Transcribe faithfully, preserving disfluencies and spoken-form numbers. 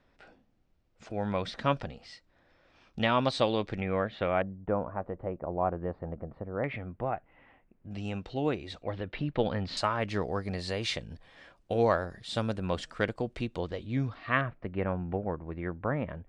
for most companies. Now, I'm a solopreneur, so I don't have to take a lot of this into consideration, but the employees or the people inside your organization are some of the most critical people that you have to get on board with your brand